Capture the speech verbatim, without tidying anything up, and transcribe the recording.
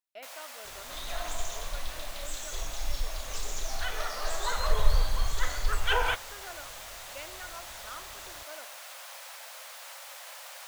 एका गर्दमेंतल्यान म्हजे कडल्यान पयशे उठलेले. तेन्ना हांव सामको तिडकलो.